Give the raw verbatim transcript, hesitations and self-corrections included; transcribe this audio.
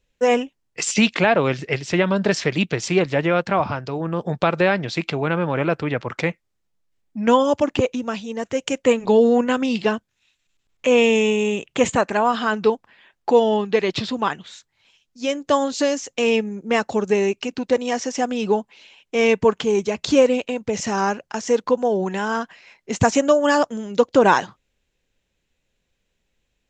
de él. Sí, claro, él, él se llama Andrés Felipe, sí, él ya lleva trabajando uno, un par de años, sí, qué buena memoria la tuya, ¿por qué? No, porque imagínate que tengo una amiga eh, que está trabajando con derechos humanos. Y entonces em, me acordé de que tú tenías ese amigo eh, porque ella quiere empezar a hacer como una, está haciendo una, un doctorado.